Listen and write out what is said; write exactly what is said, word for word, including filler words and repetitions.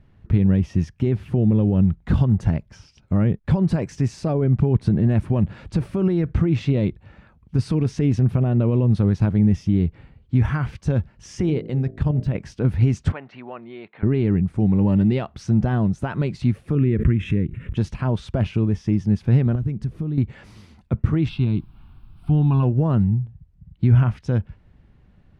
European races give Formula One context, all right? Context is so important in F one. To fully appreciate the sort of season Fernando Alonso is having this year, you have to see it in the context of his twenty-one year career in Formula One and the ups and downs. That makes you fully appreciate just how special this season is for him. And I think to fully appreciate Formula One, you have to